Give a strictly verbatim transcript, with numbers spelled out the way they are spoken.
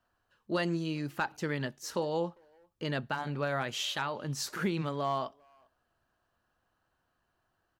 When you factor in a tour, in a band where I shout and scream a lot,